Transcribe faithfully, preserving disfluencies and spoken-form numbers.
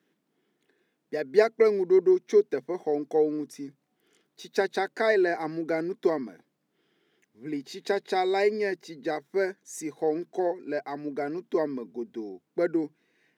Biabia kple ŋuɖoɖo tso teƒe xɔŋkɔwo ŋuti. Tsitsatsa kae le amuganutoa me? Ʋlitsitsatsa lae nye tsidzaƒe si xɔ ŋkɔ le amuganutoa me godoo kpe ɖo.